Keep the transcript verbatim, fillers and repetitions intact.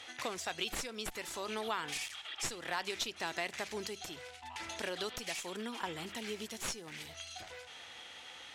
con Fabrizio mister Forno One su radio città aperta punto it. Prodotti da forno a lenta lievitazione.